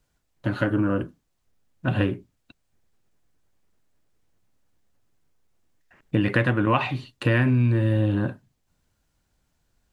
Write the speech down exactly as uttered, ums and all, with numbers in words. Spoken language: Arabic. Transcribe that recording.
كان خالد بن الوليد. أهي. اللي كتب الوحي كان آه،